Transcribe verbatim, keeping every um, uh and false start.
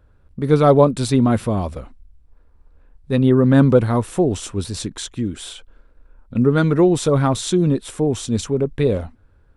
"Because I want to see my father." Then he remembered how false was this excuse, and remembered also how soon its falseness would appear.